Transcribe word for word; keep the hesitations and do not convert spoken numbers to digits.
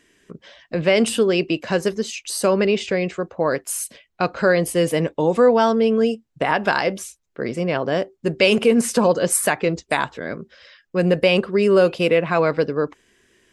Eventually, because of the sh- so many strange reports, occurrences, and overwhelmingly bad vibes, Breezy nailed it, the bank installed a second bathroom. When the bank relocated, however, the report